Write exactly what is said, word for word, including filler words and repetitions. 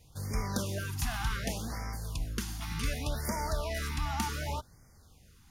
in a lifetime. Give me forever.